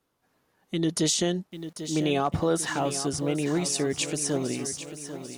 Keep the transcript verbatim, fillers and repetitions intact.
In addition, Minneapolis houses many research facilities.